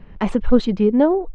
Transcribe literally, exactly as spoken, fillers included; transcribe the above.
I suppose you did know?